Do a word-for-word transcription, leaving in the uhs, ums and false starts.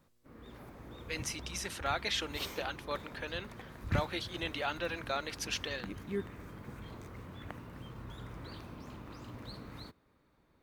Wenn Sie diese Frage schon nicht beantworten können, brauche ich Ihnen die anderen gar nicht zu stellen. You're